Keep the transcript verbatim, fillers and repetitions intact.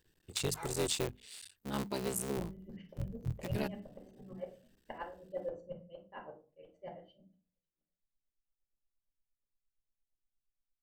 cincisprezece. Нам повезло. Как раз...